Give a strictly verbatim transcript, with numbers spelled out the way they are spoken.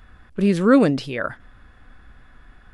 But he's ruined here.